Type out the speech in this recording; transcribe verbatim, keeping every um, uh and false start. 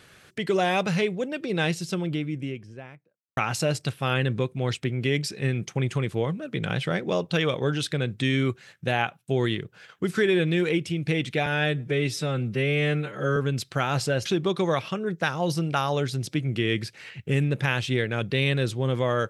Speaker Lab, hey, wouldn't it be nice if someone gave you the exact process to find and book more speaking gigs in twenty twenty-four? That'd be nice, right? Well, I'll tell you what, we're just going to do that for you. We've created a new eighteen page guide based on Dan Irvin's process to book over one hundred thousand dollars in speaking gigs in the past year. Now, Dan is one of our